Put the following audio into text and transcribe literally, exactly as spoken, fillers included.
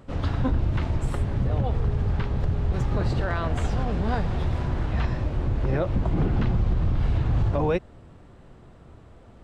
Still was pushed around so much. Yeah. Yep. Oh wait.